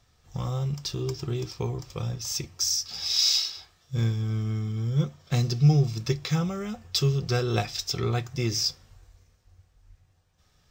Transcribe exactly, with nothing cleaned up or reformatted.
One, two, three, four, five, six. Uh, and move the camera to the left, like this.